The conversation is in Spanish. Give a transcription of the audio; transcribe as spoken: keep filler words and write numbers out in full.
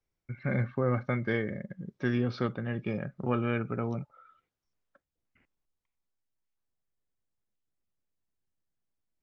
Fue bastante tedioso tener que volver, pero bueno.